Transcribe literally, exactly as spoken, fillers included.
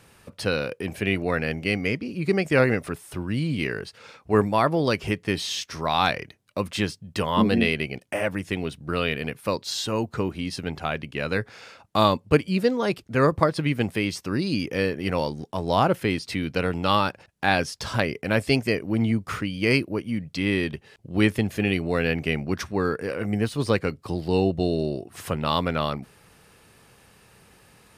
to Infinity War and Endgame, maybe you can make the argument for three years where Marvel like hit this stride of just dominating mm-hmm. and everything was brilliant and it felt so cohesive and tied together. Um, but even like there are parts of even phase three, uh, you know, a, a lot of phase two that are not as tight. And I think that when you create what you did with Infinity War and Endgame, which were, I mean, this was like a global phenomenon.